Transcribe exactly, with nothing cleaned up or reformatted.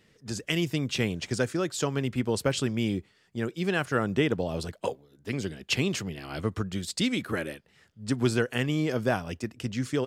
does anything change? Because I feel like so many people, especially me, you know, even after Undateable, I was like, oh, things are going to change for me now. I have a produced T V credit. Did, was there any of that? Like, did could you feel